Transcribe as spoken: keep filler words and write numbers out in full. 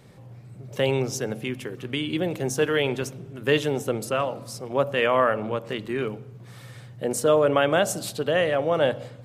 things in the future, to be even considering just visions themselves and what they are and what they do. And so in my message today, I want to